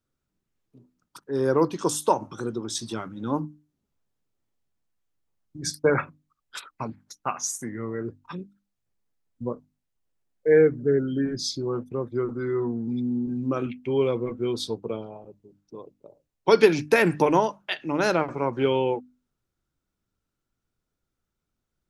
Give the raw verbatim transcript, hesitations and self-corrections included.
Erotico Stop, credo che si chiami, no? Mister- Fantastico quello. Ma è bellissimo, è proprio di un'altura proprio sopra tutto. Poi per il tempo, no? Eh, non era proprio...